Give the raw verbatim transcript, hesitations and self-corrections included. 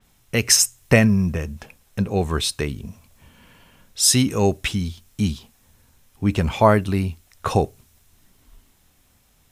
extended and overstaying. C O P E. We can hardly cope.